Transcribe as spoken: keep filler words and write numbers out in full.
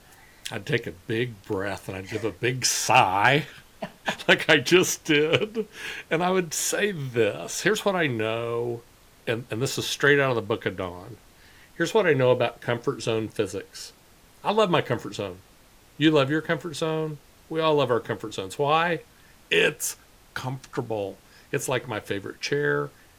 I'd take a big breath and I'd give a big sigh like I just did. And I would say this. Here's what I know. And, and this is straight out of the Book of Dawn. Here's what I know about comfort zone physics. I love my comfort zone. You love your comfort zone. We all love our comfort zones. Why? It's comfortable. It's like my favorite chair.